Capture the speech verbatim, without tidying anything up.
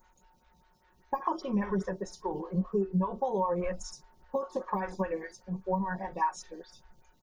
Faculty members at the school include Nobel laureates, Pulitzer Prize winners, and former ambassadors.